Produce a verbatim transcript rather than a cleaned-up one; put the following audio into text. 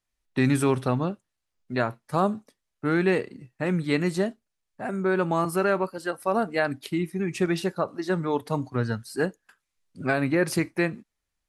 Deniz ortamı. Ya tam böyle hem yeneceksin hem böyle manzaraya bakacaksın falan. Yani keyfini üçe beşe katlayacağım bir ortam kuracağım size. Yani gerçekten